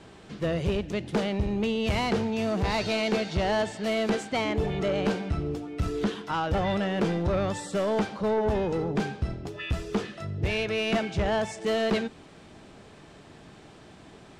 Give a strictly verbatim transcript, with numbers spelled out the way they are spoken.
The heat between me and you, how can you just leave me standing alone in a world so cold? Baby, I'm just a